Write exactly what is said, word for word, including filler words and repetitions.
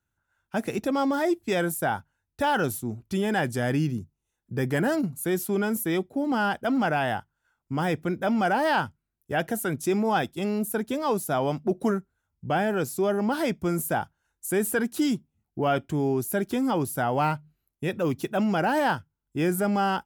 Haka ita ma mahaifiyarsa ta rasu tun yana jariri, daga nan sai sunansa ya koma Ɗan Maraya. Mahaifin Ɗan Maraya ya kasance mawaƙin sarkin Hausawan Ɓukur. Bayan rasuwar mahaifinsa, sai sarki, wato sarkin Hausawa, ya ɗauki Ɗan Maraya ya zama